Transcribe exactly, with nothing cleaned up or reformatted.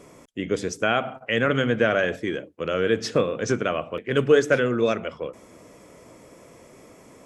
y que os está enormemente agradecida por haber hecho ese trabajo, que no puede estar en un lugar mejor.